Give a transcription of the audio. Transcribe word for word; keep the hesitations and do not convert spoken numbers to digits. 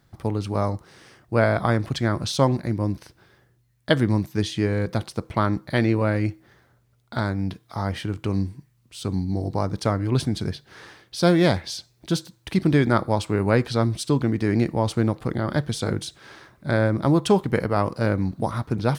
example as well, where I am putting out a song a month, every month this year. That's the plan anyway, and I should have done some more by the time you're listening to this. So yes, just keep on doing that whilst we're away, because I'm still going to be doing it whilst we're not putting out episodes. Um, and we'll talk a bit about um, what happens after